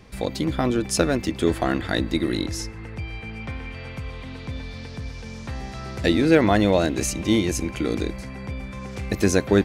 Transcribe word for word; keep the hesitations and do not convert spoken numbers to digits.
fourteen seventy-two Fahrenheit degrees. A user manual and a C D is included. It is equipped